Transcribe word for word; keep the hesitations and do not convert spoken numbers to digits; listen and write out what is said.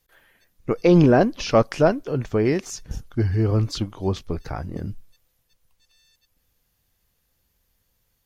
Nur England, Schottland und Wales gehören zu Großbritannien.